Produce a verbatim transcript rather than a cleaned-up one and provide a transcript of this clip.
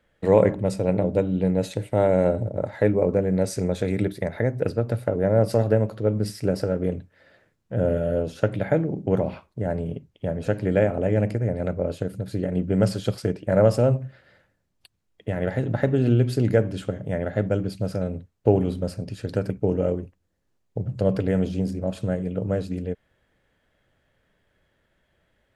رائج مثلا، او ده اللي الناس شايفها حلو، او ده اللي الناس المشاهير اللي بت... يعني حاجات اسباب تافهه أوي. يعني انا الصراحه دايما كنت بلبس لسببين: آه شكل حلو وراحه. يعني يعني شكلي لايق عليا انا كده، يعني انا بقى شايف نفسي يعني بيمثل شخصيتي. يعني انا مثلا يعني بحب بحب اللبس الجد شويه. يعني بحب البس مثلا بولوز، مثلا تيشيرتات البولو قوي، وبنطلونات اللي هي مش جينز دي، ما اعرفش اسمها ايه، القماش دي اللي